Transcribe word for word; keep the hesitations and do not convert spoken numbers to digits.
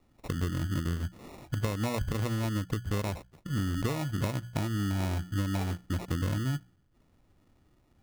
Да, на програмування типу раз. Да, да, там вона накладана.